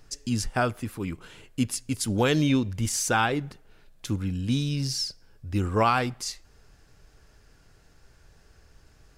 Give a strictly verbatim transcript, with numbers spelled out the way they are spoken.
is healthy for you. It's, it's when you decide to release the right